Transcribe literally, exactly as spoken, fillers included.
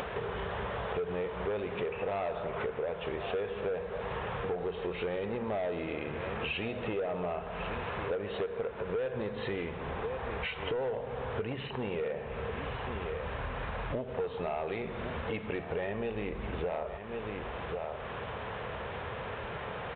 jedne velike praznike, braćo i sestre, bogosluženjima i žitijama, da bi se vernici što prisnije upoznali i pripremili za, za